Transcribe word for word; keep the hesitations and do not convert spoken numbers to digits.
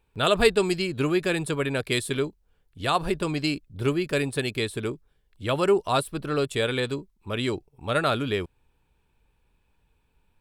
నలభై తొమ్మిది ధృవీకరించబడిన కేసులు, యాభై తొమ్మిది ధృవీకరించని కేసులు, ఎవరూ ఆస్పత్రిలో చేరలేదు మరియు మరణాలు లేవు.